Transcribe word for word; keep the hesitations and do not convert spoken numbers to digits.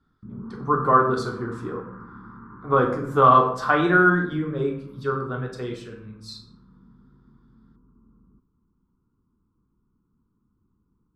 regardless of your field. Like, the tighter you make your limitations,